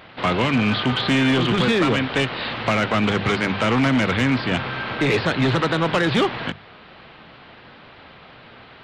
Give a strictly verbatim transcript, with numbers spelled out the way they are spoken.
Pagón, un subsidio ¿Un supuestamente subsidio? para cuando se presentara una emergencia. ¿Y esa, ¿Y esa plata no apareció?